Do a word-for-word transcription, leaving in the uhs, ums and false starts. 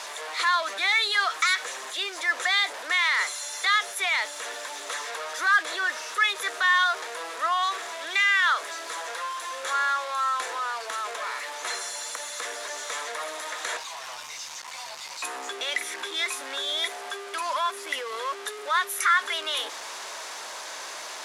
How dare you act gingerbread man? That's it. Drug your principal room now. Wow, wow, wow, wow, wow. Excuse me, two of you, what's happening?